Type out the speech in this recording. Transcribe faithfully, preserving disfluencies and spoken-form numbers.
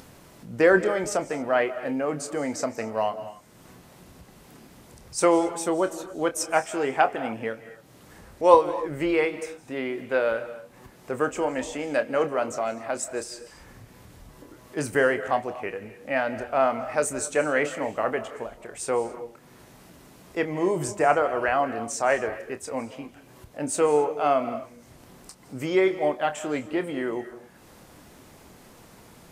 they're doing something right and Node's doing something wrong. So, so what's, what's actually happening here? Well, V eight, the, the, the virtual machine that Node runs on, has this, is very complicated and um, has this generational garbage collector. So it moves data around inside of its own heap. And so um, V eight won't actually give you